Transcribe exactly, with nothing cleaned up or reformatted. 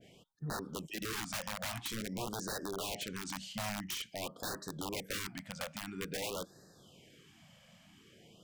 the videos that you're watching, the movies that you're watching has a huge uh, part to do with that, because at the end of the day, like,